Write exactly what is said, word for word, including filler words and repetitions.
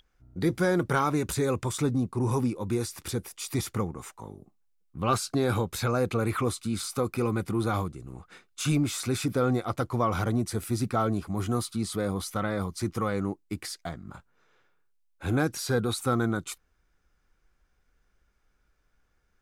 Dipén právě přijel poslední kruhový objezd před čtyřproudovkou. Vlastně ho přelétl rychlostí sto kilometrů za hodinu, čímž slyšitelně atakoval hranice fyzikálních možností svého starého Citroenu X M. Hned se dostane na čtyři...